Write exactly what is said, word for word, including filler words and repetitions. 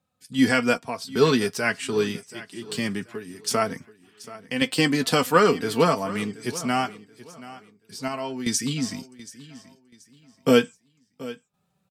you have that possibility, it's actually, it, it can be pretty exciting. And it can be a tough road as well. I mean, it's not, it's not, it's not always easy. But, but